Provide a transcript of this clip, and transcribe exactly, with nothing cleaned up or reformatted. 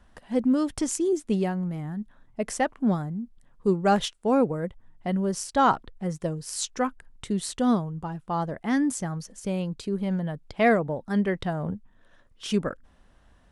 had moved to seize the young man, except one, who rushed forward and was stopped as though struck to stone by Father Anselm's saying to him in a terrible undertone, "Schubert,